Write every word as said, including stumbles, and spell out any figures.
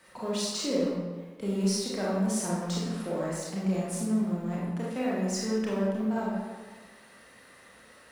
Course two, they used to go in the summer to the forest and dance in the moonlight with the fairies who adored them both.